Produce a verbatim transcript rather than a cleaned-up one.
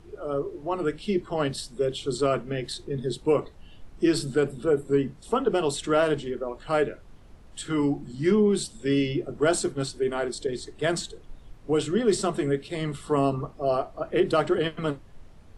uh, one of the key points that Shahzad makes in his book is that the, the fundamental strategy of al-Qaeda to use the aggressiveness of the United States against it was really something that came from uh, Doctor Ayman